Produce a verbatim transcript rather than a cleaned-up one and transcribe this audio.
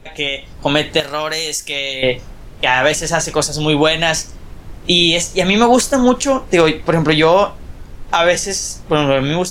que comete errores, que, que a veces hace cosas muy buenas. Y, es, y a mí me gusta mucho, digo, por ejemplo, yo a veces, por ejemplo, a mí me gusta